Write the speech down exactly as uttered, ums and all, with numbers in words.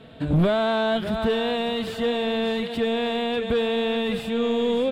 وقتشه که بشو